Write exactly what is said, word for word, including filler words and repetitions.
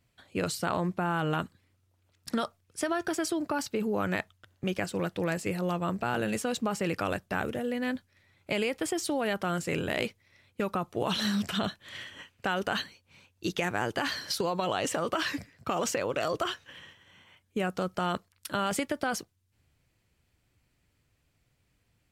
jossa on päällä, no se vaikka se sun kasvihuone, mikä sulle tulee siihen lavan päälle, niin se olisi basilikalle täydellinen. Eli että se suojataan silleen joka puolelta tältä ikävältä suomalaiselta kalseudelta. Ja tota, ää, sitten taas